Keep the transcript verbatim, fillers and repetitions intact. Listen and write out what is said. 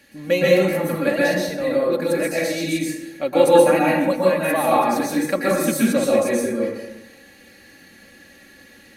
mainly from the bench, you know, look at his X Gs, uh, goals per nine point nine five, so he's come to the superstar basically.